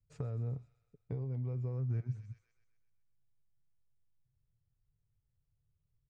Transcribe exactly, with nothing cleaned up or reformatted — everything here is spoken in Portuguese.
Engraçado. Eu lembro das aulas deles.